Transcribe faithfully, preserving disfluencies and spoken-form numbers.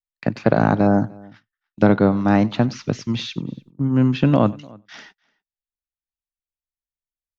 كانت فرقة على درجة مع عين شمس، بس مش م- مش النقط دي.